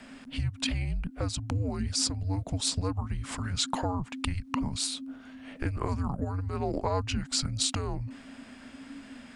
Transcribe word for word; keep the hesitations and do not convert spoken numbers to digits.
He obtained as a boy some local celebrity for his carved gateposts and other ornamental objects in stone.